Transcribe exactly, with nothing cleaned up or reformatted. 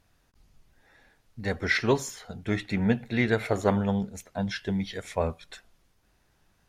Der Beschluss durch die Mitgliederversammlung ist einstimmig erfolgt.